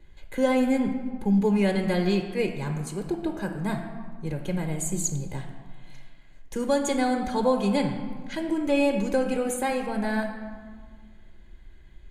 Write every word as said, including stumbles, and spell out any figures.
그 아이는 봄봄이와는 달리 꽤 야무지고 똑똑하구나, 이렇게 말할 수 있습니다. 두 번째 나온 더벅이는 한 군데에 무더기로 쌓이거나